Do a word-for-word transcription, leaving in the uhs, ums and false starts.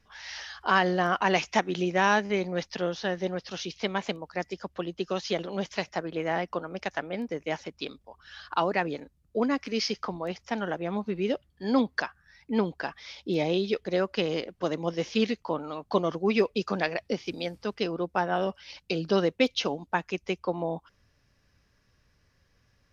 a la, a la estabilidad de nuestros, de nuestros sistemas democráticos políticos y a nuestra estabilidad económica también desde hace tiempo. Ahora bien, una crisis como esta no la habíamos vivido nunca. Nunca. Y ahí yo creo que podemos decir con, con orgullo y con agradecimiento que Europa ha dado el do de pecho, un paquete como